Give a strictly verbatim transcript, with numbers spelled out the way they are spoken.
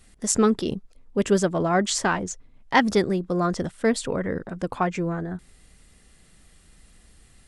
This monkey, which was of a large size, evidently belonged to the first order of the Quadrumana.